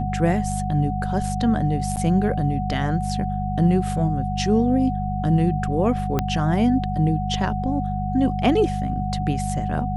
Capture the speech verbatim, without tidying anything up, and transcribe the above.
dress, a new custom, a new singer, a new dancer, a new form of jewelry, a new dwarf or giant, a new chapel, a new anything to be set up.